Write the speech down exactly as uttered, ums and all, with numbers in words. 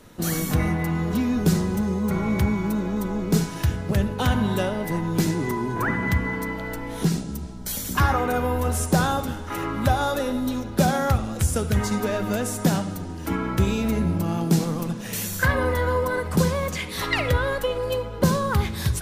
Stop loving you, girl, so don't you ever stop being in my world. I don't ever want to quit loving you, boy.